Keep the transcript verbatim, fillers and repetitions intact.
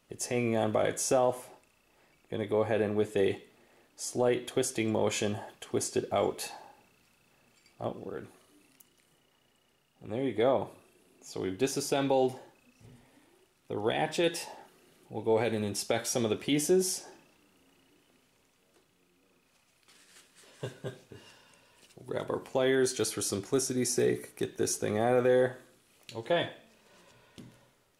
It's hanging on by itself. I'm going to go ahead and with a slight twisting motion twist it out, outward. And there you go. So we've disassembled the ratchet. We'll go ahead and inspect some of the pieces. We'll grab our pliers just for simplicity's sake, get this thing out of there. Okay.